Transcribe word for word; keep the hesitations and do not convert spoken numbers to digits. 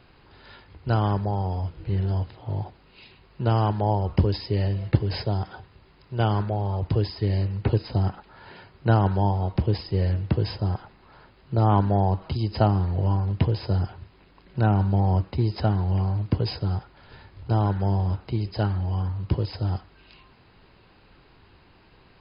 南无弥勒佛，南无普贤菩萨，南无普贤菩萨，南无普贤菩萨，南无地藏王菩萨，南无地藏王菩萨，南无地藏王菩萨。